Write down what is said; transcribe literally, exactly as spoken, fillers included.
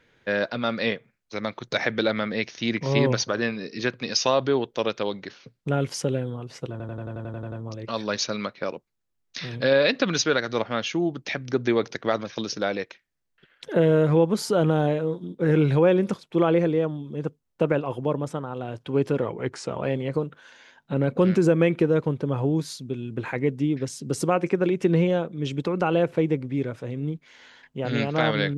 ام ام اي. زمان كنت احب الام ام اي كثير كثير، بس اوه. بعدين جتني اصابة واضطريت اوقف. لا، الف سلامة الف سلامة عليك. الله يسلمك يا رب. مم. آه، انت بالنسبة لك عبد الرحمن، شو بتحب تقضي وقتك بعد ما تخلص اللي عليك؟ أه هو بص، انا الهوايه اللي انت كنت بتقول عليها، اللي هي م- انت بتتابع الاخبار مثلا على تويتر او اكس او ايا يكن. انا كنت مم. زمان كده كنت مهووس بال- بالحاجات دي، بس بس بعد كده لقيت ان هي مش بتعود عليا فايده كبيره، فاهمني؟ يعني امم انا فاهم عليك.